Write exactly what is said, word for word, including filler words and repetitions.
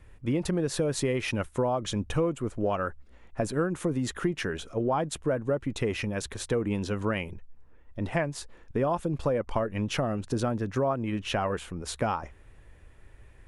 The intimate association of frogs and toads with water has earned for these creatures a widespread reputation as custodians of rain, and hence they often play a part in charms designed to draw needed showers from the sky.